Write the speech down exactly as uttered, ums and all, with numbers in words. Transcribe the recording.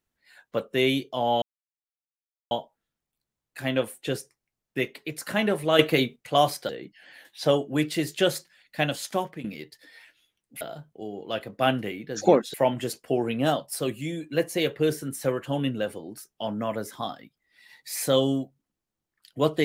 but they are kind of just, they, it's kind of like a plaster, so which is just kind of stopping it, uh, or like a band-aid, as of course, from just pouring out. So you, let's say a person's serotonin levels are not as high. So what they